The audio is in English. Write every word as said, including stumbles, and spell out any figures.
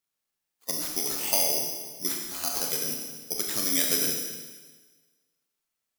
from a sort of whole was perhaps evident, or becoming evident.